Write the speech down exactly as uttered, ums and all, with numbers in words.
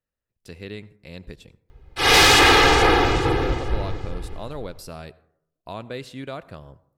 to hitting and pitching. A blog post on their website, on base u dot com,